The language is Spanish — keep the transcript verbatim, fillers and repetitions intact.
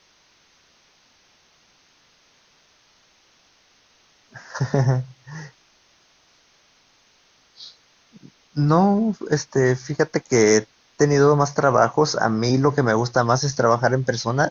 No, este, fíjate que he tenido más trabajos. A mí lo que me gusta más es trabajar en persona.